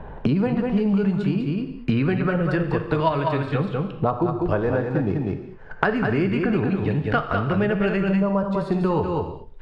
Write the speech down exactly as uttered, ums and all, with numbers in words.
Event theme గురించి event manager కొత్తగా ఆలోచించడం నాకు భలే నచ్చింది. అది వేదికను ఎంత అందమైన ప్రదేశంగా మార్చేసిందో.